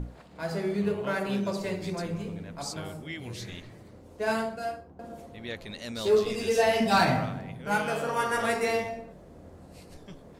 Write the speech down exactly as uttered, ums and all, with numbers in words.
अशा विविध प्राणी पक्ष्यांची माहिती आपण त्यानंतर maybe I can M L G this. गाय. सर्वांना माहिती आहे